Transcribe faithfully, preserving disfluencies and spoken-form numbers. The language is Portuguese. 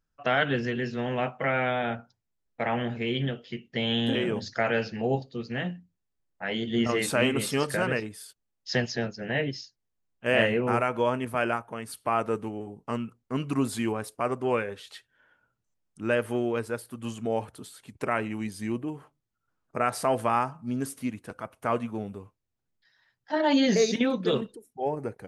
batalhas, eles vão lá para para um reino que tem Dale. uns caras mortos, né? Aí eles Não, isso aí é no revivem esses Senhor dos caras. Anéis. Senhor dos Anéis? É, É, eu. Aragorn vai lá com a espada do An- Andruzil, a espada do Oeste. Leva o exército dos mortos que traiu Isildur pra salvar Minas Tirith, a capital de Gondor. Cara, e É isso que é Isildur? muito foda,